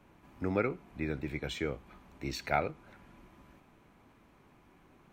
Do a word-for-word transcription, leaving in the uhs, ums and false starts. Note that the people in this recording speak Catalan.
Número d'identificació fiscal.